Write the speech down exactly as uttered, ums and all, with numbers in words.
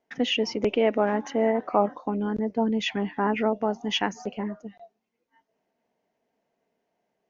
وقتش رسیده که عبارت کارکنان دانش‌محور را بازنشسته کرده.